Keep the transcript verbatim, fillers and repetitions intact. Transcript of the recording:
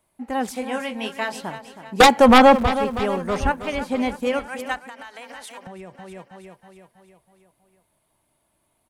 Entra el Señor en mi casa. Ya ha tomado posición. Los ángeles en el cielo no están tan alegres como yo.